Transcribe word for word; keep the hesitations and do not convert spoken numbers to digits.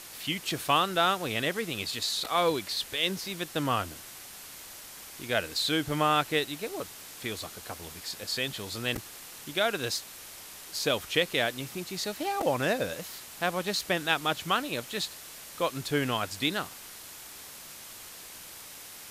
future fund, aren't we? And everything is just so expensive at the moment. You go to the supermarket, you get what feels like a couple of essentials, and then you go to this self-checkout and you think to yourself, how on earth have I just spent that much money? I've just gotten two nights' dinner.